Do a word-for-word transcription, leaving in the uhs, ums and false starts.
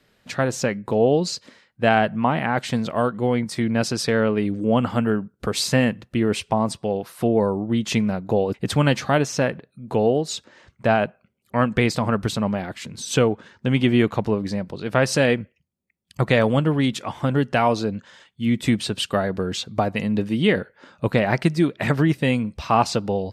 try to set goals that my actions aren't going to necessarily one hundred percent be responsible for reaching that goal. It's when I try to set goals that aren't based one hundred percent on my actions. So let me give you a couple of examples. If I say, okay, I want to reach one hundred thousand YouTube subscribers by the end of the year. Okay, I could do everything possible